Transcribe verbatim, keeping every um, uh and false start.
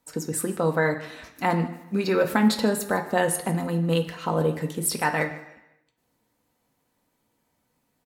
because we sleep over and we do a French toast breakfast and then we make holiday cookies together.